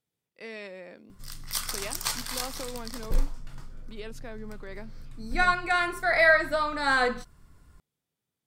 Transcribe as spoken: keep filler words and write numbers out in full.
Øh, så ja, vi slår også Obi-Wan Kenobi. Vi elsker jo Ewan McGregor. Young Guns for Arizona!